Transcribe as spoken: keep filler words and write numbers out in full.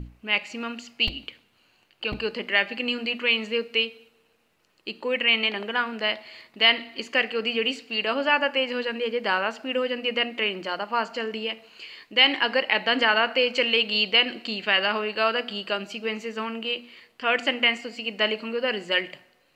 Maximum speed, क्योंकि उत्थे traffic नहीं हुंदी ट्रेनस दे उत्ते, इक्को ही ट्रेन ने लंघना हुंदा है। दैन इस करके उहदी जिहड़ी स्पीड है वो ज़्यादा तेज़ हो जाती है, जे ज़्यादा स्पीड हो जाती है दैन ट्रेन ज़्यादा फास्ट चलती है। दैन अगर ऐदा ज़्यादा तेज़ चलेगी दैन की फायदा होएगा, उहदा की कॉन्सीक्वेंसिस होणगे। थर्ड सेंटेंस तुसीं किद्दां लिखोगे, उहदा रिजल्ट